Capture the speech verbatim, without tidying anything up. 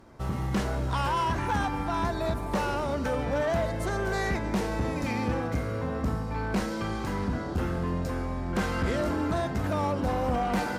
I have finally found a way to live in the color of